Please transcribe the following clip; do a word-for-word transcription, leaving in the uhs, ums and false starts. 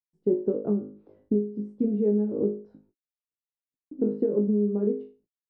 Prostě to, a my s tím žijeme od, prostě od malička.